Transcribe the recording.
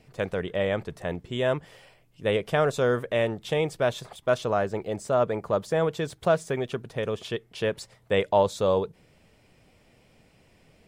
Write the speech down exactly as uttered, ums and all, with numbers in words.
ten thirty a.m. to ten p.m. They counter-serve and chain special, specializing in sub and club sandwiches, plus signature potato sh- chips. They also